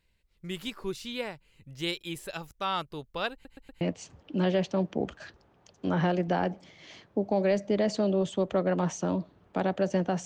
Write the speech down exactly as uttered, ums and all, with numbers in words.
मिगी खुशी ऐ जे इस हफ्तांत उप्पर na gestão pública. Na realidade, o Congresso direcionou sua programação para apresentação